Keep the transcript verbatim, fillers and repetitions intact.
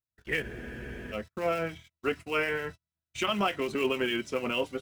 Again, uh, Crush, Ric Flair, Shawn Michaels, who eliminated someone else, Mister